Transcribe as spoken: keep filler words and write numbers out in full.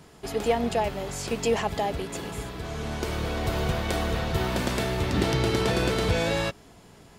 with young drivers who do have diabetes.